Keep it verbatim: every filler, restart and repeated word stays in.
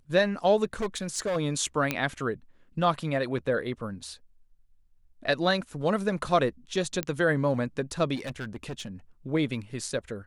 Then all the cooks and scullions sprang after it, knocking at it with their aprons. At length one of them caught it just at the very moment that Tubby entered the kitchen, waving his scepter.